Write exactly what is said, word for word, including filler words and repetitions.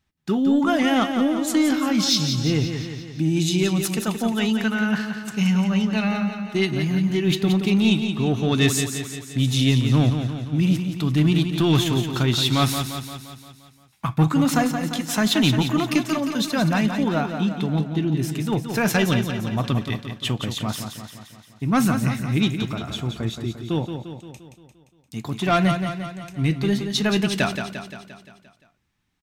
動画や音声配信で ビージーエム つけた方がいいんかな、つけへん方がいいんかなって悩んでる人向けに朗報です。ビージーエム のメリット、デメリットを紹介します。あ、僕の最最初に僕の結論としてはない方がいいと思ってるんですけど、それは最後にまとめて紹介します。でまずはね、メリットから紹介していくと、こちらはね、ネットで調べてきた